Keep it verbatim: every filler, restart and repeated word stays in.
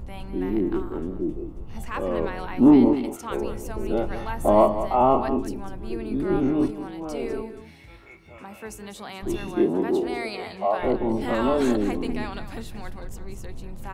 thing that um, has happened in my life, and it's taught me so many different lessons, and what do you want to be when you grow up, and what do you want to do. My first initial answer was a veterinarian, but now I think I want to push more towards the researching side.